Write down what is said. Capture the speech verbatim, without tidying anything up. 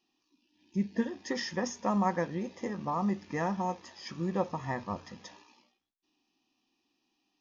Die dritte Schwester Margarete war mit Gerhard Schröder verheiratet.